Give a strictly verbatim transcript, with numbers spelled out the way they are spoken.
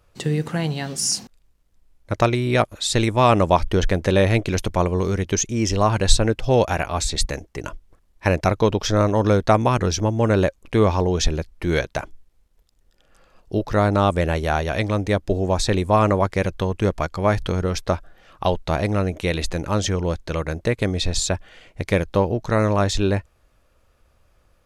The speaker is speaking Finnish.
to Ukrainians. Natalia Selivanova työskentelee henkilöstöpalveluyritys Easylahdessa nyt H R-assistenttina. Hänen tarkoituksenaan on löytää mahdollisimman monelle työhaluiselle työtä. Ukrainaa, venäjää ja englantia puhuva Selivanova kertoo työpaikkavaihtoehdoista, auttaa englanninkielisten ansioluetteloiden tekemisessä ja kertoo ukrainalaisille,